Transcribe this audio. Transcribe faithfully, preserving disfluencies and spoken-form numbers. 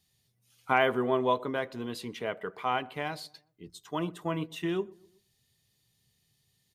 Hi, everyone. Welcome back to the Missing Chapter podcast. It's twenty twenty-two.